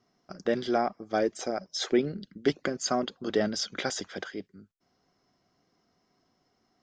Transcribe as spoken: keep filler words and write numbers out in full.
Ländler, Walzer, Swing, Big Band Sound, Modernes und Klassik vertreten.